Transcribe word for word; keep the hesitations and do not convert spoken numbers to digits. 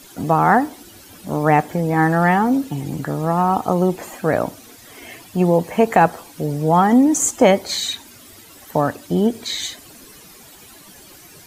bar, wrap your yarn around and draw a loop through. You will pick up one stitch for each